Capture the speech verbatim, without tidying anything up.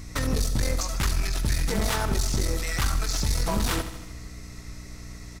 Yeah, I'm the shit.